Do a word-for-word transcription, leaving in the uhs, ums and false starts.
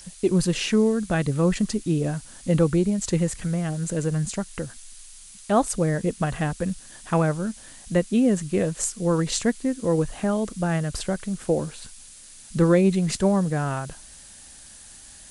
It was assured by devotion to Ea and obedience to his commands as an instructor. Elsewhere it might happen, however, that Ea's gifts were restricted or withheld by an obstructing force, the raging storm god.